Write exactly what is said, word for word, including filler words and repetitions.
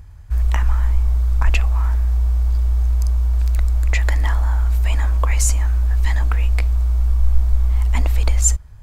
Am I? Ajowan. Trigonella, Phainum Gracium, Fenugreek, and Fetus